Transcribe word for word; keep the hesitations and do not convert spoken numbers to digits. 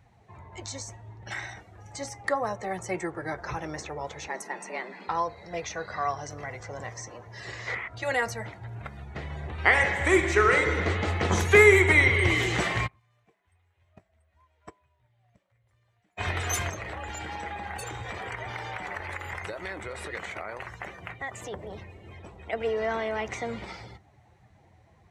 Just, just go out there and say Druber got caught in Mister Waltershine's fence again. I'll make sure Carl has him ready for the next scene. Cue announcer. And featuring Stevie! That man dressed like a child? That's Stevie. Nobody really likes him.